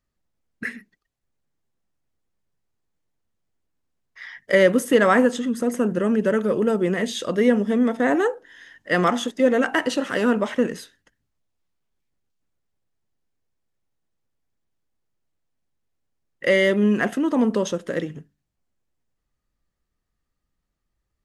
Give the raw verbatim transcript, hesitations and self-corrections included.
آه، بصي لو عايزة تشوفي مسلسل درامي درجة أولى وبيناقش قضية مهمة فعلا، آه، معرفش شفتيه ولا لأ، اشرح أيها البحر الأسود. آه، من ألفين وتمنتاشر تقريبا.